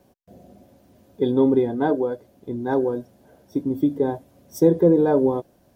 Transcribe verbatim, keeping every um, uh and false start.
El nombre Anáhuac en náhuatl significa "cerca del agua".